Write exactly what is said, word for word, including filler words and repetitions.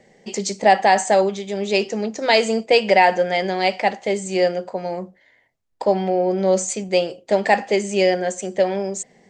de tratar a saúde de um jeito muito mais integrado, né? Não é cartesiano como, como no Ocidente, tão cartesiano, assim, tão